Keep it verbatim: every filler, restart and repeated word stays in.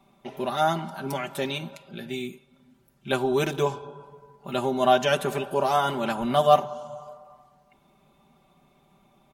القرآن المعتني الذي له ورده وله مراجعته في القرآن وله النظر